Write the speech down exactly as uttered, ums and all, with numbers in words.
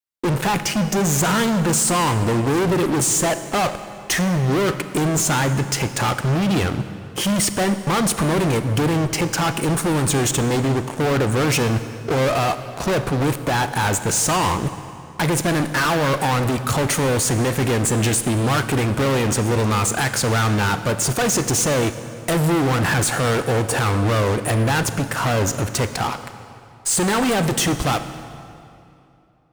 In fact, he designed the song, the way that it was set up to work inside the TikTok medium. He spent months promoting it, getting TikTok influencers to maybe record a version or a clip with that as the song. I could spend an hour on the cultural significance and just the marketing brilliance of Lil Nas X around that, but suffice it to say, everyone has heard Old Town Road, and that's because of TikTok. So now we have the two platforms.